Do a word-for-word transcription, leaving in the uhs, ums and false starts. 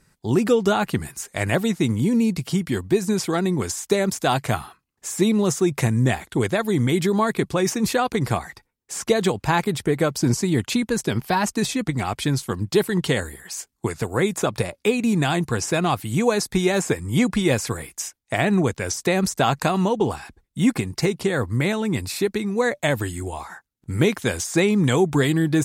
legal documents, and everything you need to keep your business running with Stamps dot com. Seamlessly connect with every major marketplace and shopping cart. Schedule package pickups and see your cheapest and fastest shipping options from different carriers, with rates up to eighty-nine percent off U S P S and U P S rates. And with the Stamps dot com mobile app, you can take care of mailing and shipping wherever you are. Make the same no-brainer decision